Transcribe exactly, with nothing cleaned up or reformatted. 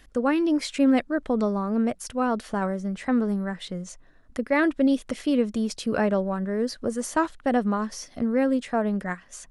The winding streamlet rippled along amidst wildflowers and trembling rushes. The ground beneath the feet of these two idle wanderers was a soft bed of moss and rarely trodden grass.